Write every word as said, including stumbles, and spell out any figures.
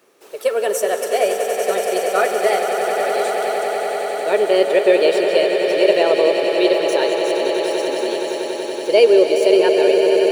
The kit we're going to set up today is going to be the garden bed drip irrigation kit. The garden bed drip irrigation kit is made available in three different sizes to meet your system's needs. Today we will be setting up our